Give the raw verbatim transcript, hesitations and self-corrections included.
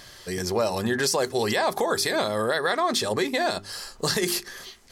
as well. And you're just like, well, yeah, of course. Yeah. Right, right on, Shelby. Yeah. Like,